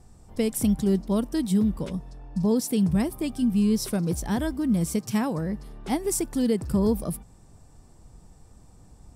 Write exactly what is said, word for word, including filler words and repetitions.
Pics include Porto Junco, boasting breathtaking views from its Aragonesa Tower and the secluded cove of